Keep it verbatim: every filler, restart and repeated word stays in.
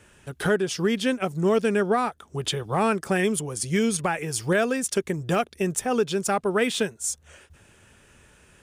the Kurdish region of northern Iraq, which Iran claims was used by Israelis to conduct intelligence operations.